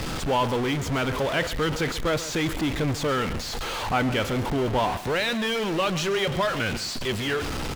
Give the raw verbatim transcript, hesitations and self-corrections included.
while the league's medical experts express safety concerns. I'm Gethin Kulboff. Brand new luxury apartments. If you're